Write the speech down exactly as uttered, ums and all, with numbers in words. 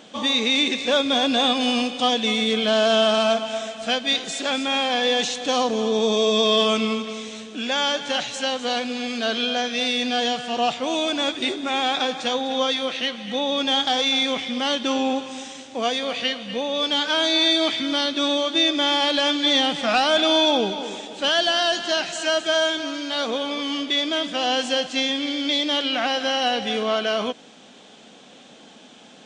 به ثمنا قليلا فبئس ما يشترون لا تحسبن الذين يفرحون بما أتوا ويحبون أن يحمدوا ويحبون أن يحمدوا بما لم يفعلوا فلا تحسبنهم بمفازة من العذاب ولهم